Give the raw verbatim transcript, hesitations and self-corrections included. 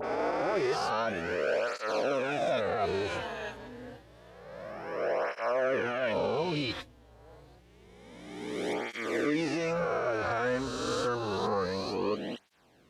Freezing time for morning.